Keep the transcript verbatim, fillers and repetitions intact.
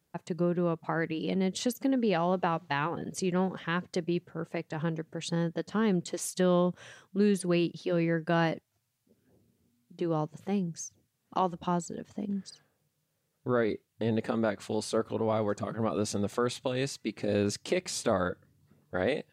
have to go to a party, and it's just going to be all about balance. You don't have to be perfect one hundred percent of the time to still lose weight, heal your gut, do all the things, all the positive things. Right. And to come back full circle to why we're talking about this in the first place, because Kickstart, right?